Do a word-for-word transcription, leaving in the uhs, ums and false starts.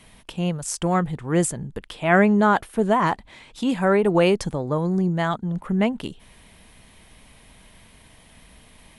Came a storm had risen, but caring not for that, he hurried away to the lonely mountain Kremenki.